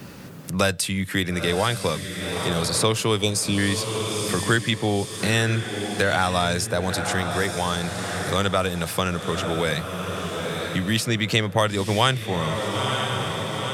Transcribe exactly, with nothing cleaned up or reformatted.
led to you creating the Gay Wine Club. You know, it's a social event series for queer people and their allies that want to drink great wine and learn about it in a fun and approachable way. You recently became a part of the Open Wine Forum.